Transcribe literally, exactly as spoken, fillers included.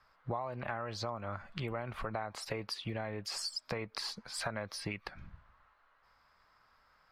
While in Arizona, he ran for that state's United States Senate seat.